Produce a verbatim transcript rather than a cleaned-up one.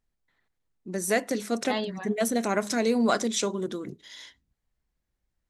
بالذات الفترة بتاعت ايوه. الناس اللي اتعرفت عليهم وقت الشغل دول.